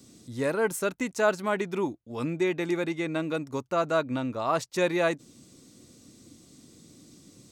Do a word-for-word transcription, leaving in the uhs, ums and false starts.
ಎರಡ್ ಸರ್ತಿ ಚಾರ್ಜ್ ಮಾಡಿದ್ರೂ ಒಂದೇ ಡೆಲಿವರಿಗೆ ನಂಗ್ ಅಂತ್ ಗೊತ್ತಾದಾಗ್ ನಂಗ್ ಆಶ್ಚರ್ಯ ಆಯ್ತ್.